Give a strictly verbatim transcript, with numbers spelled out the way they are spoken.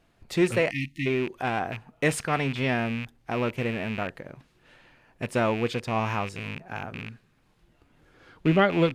Tuesday I do uh, Iscani Gym, uh, located in Anadarko. It's a Wichita housing. Um, We might look